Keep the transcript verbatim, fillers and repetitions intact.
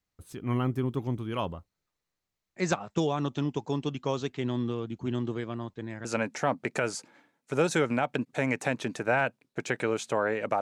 non hanno tenuto conto di roba. Esatto, hanno tenuto conto di cose che non, di cui non dovevano tenere. President Trump, because for those who have not been paying attention to that particular story about